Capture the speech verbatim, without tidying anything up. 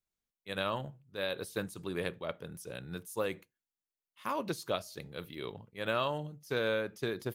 you know, that ostensibly they had weapons in. It's like, how disgusting of you, you know, to to to